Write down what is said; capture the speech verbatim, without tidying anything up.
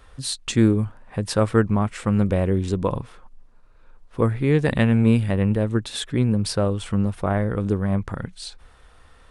too had suffered much from the batteries above, for here the enemy had endeavored to screen themselves from the fire of the ramparts.